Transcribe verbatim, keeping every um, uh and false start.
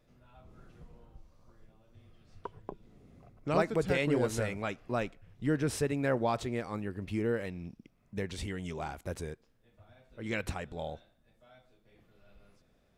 Not like what Daniel was saying, like like you're just sitting there watching it on your computer and they're just hearing you laugh. That's it. Or you got to type lol.